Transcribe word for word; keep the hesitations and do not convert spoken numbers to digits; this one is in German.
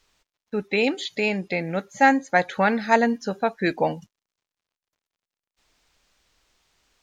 Zudem stehen den Nutzern zwei Turnhallen zur Verfügung.